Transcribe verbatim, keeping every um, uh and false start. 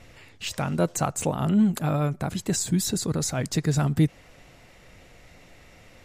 Standardsatzel an. Äh, darf ich dir Süßes oder Salziges anbieten?